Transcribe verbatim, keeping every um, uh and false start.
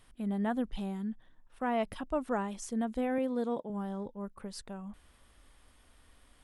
In another pan, fry a cup of rice in a very little oil or Crisco.